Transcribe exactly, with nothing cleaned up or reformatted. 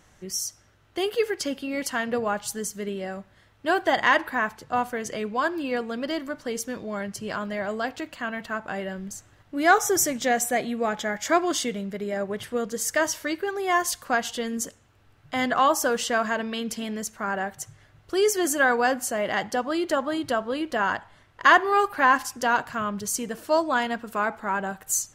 Thank you for taking your time to watch this video. Note that AdCraft offers a one-year limited replacement warranty on their electric countertop items. We also suggest that you watch our troubleshooting video, which will discuss frequently asked questions and also show how to maintain this product. Please visit our website at w w w dot admiral craft dot com to see the full lineup of our products.